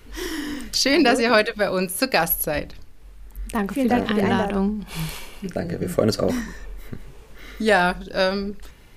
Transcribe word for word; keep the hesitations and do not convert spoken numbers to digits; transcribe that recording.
Schön, dass ihr heute bei uns zu Gast seid. Danke für die Einladung. Danke, wir freuen uns auch. Ja, ähm,